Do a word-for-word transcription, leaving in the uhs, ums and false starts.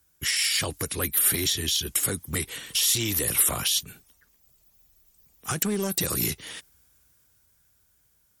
shulpit-like faces that folk may see their fasting. What will I tell ye?